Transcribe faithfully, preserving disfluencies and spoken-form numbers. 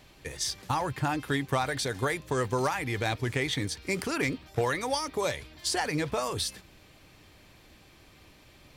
Our concrete products are great for a variety of applications, including pouring a walkway, setting a post.